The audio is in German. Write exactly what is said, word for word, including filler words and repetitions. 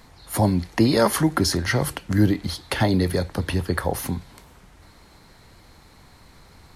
Von der Fluggesellschaft würde ich keine Wertpapiere kaufen.